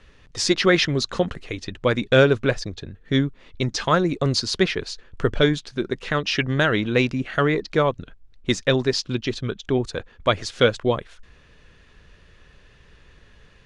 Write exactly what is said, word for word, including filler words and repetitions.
The situation was complicated by the Earl of Blessington, who, entirely unsuspicious, proposed that the Count should marry Lady Harriet Gardiner, his eldest legitimate daughter by his first wife.